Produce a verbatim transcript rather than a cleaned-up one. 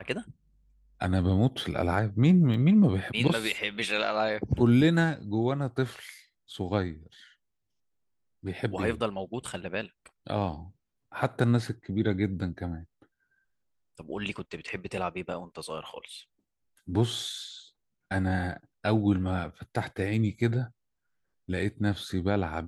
كده. انا بموت في الالعاب. مين مين ما بيحب؟ مين ما بص، بيحبش الالعاب؟ كلنا جوانا طفل صغير بيحب وهيفضل يلعب. موجود، خلي بالك. اه، حتى الناس الكبيرة جدا كمان. طب قول لي، كنت بتحب تلعب ايه بقى وانت صغير خالص؟ بص، انا اول ما فتحت عيني كده لقيت نفسي بلعب